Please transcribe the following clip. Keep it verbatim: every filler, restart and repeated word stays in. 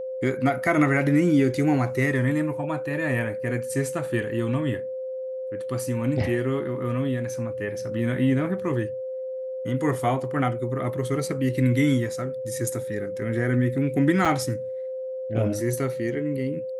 Eu, na- cara, na verdade nem ia. Eu tinha uma matéria, eu nem lembro qual matéria era, que era de sexta-feira, e eu não ia. Eu, tipo assim, o ano inteiro eu, eu não ia nessa matéria, sabe? E não, e não reprovei. Nem por falta, por nada, porque o pro- a professora sabia que ninguém ia, sabe? De sexta-feira. Então já era meio que um combinado, assim. Bom, de Aham. sexta-feira ninguém.